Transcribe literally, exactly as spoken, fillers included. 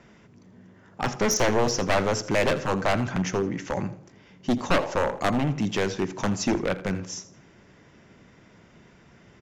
After several survivors pleaded for gun control reform, he called for arming teachers with concealed weapons.